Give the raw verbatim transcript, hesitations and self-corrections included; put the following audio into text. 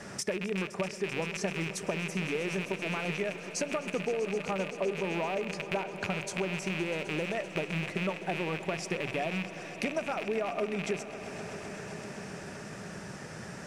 Stadium requested once every twenty years in Football Manager. Sometimes the board will kind of override that kind of twenty-year limit, but you cannot ever request it again. Given the fact we are only just